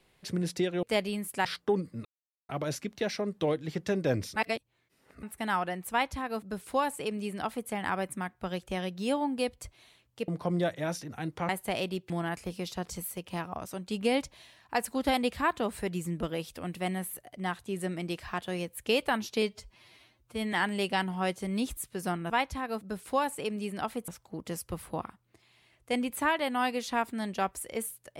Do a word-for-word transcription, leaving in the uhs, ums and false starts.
Ministerium der Dienstleister Stunden. Aber es gibt ja schon deutliche Tendenzen. Ganz genau, denn zwei Tage bevor es eben diesen offiziellen Arbeitsmarktbericht der Regierung gibt, gibt kommen ja erst in ein paar der A D P monatliche Statistik heraus. Und die gilt als guter Indikator für diesen Bericht. Und wenn es nach diesem Indikator jetzt geht, dann steht den Anlegern heute nichts Besonderes. Zwei Tage bevor es eben diesen offiziellen Gutes bevor. Denn die Zahl der neu geschaffenen Jobs ist